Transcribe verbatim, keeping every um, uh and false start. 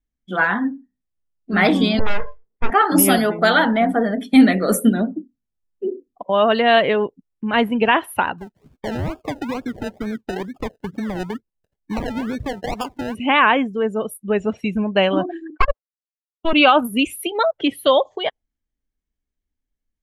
Lá, imagina. Uhum. Ela não Meu sonhou com ela Deus. mesma fazendo aquele negócio, não. Olha, eu. Mais engraçado. Eu não consegui assistir o filme todo, porque eu fiquei com medo. Mas eu vi que eu gravações reais do, exor do exorcismo dela. Curiosíssima que sou, fui